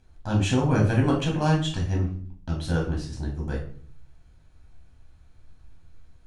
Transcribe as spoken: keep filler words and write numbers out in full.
"I'm sure we're very much obliged to him," observed Missus Nickleby.